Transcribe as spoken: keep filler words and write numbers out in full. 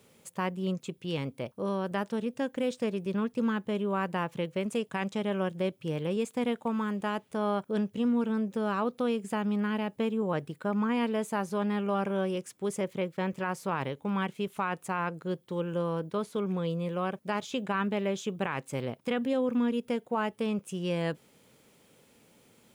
stadii incipiente. Datorită creșterii din ultima perioadă a frecvenței cancerelor de piele, este recomandată în primul rând autoexaminarea periodică, mai ales a zonelor expuse frecvent la soare, cum ar fi fața, gâtul, dosul mâinilor, dar și gambele și brațele. Trebuie urmărite cu atenție